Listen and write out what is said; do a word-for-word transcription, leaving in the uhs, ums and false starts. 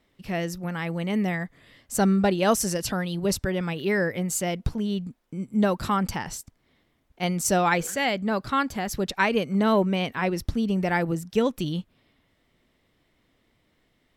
because when I went in there, somebody else's attorney whispered in my ear and said, plead n- no contest. And so I said no contest, which I didn't know meant I was pleading that I was guilty.